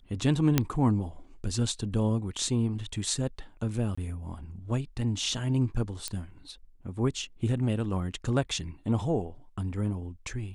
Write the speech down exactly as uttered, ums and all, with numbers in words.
A gentleman in Cornwall possessed a dog which seemed to set a value on white and shining pebble stones, of which he had made a large collection in a hole under an old tree.